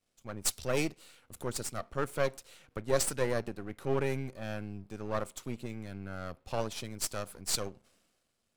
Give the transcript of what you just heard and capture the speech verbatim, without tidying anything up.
when it's played. Of course, that's not perfect, but yesterday I did the recording and did a lot of tweaking and uh, polishing and stuff, and so